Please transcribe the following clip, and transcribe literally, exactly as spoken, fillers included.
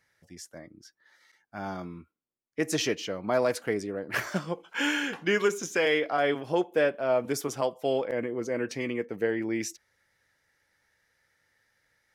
these things. Um, it's a shit show. My life's crazy right now. Needless to say, I hope that uh, this was helpful and it was entertaining at the very least.